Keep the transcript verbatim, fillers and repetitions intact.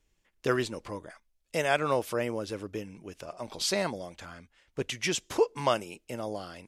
there is no program. And I don't know if anyone's ever been with uh, Uncle Sam a long time, but to just put money in a line